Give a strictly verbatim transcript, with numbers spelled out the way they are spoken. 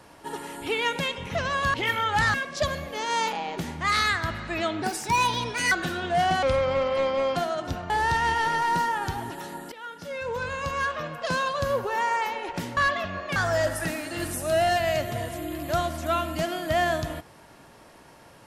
Hear me calling out your name. I feel no shame. I'm in love. Don't you ever go away. Only now it be this way. There's no stronger love.